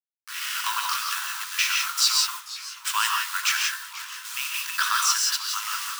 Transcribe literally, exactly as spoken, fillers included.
I'll include that in the shots. So, finally, Richard, maybe the concept of item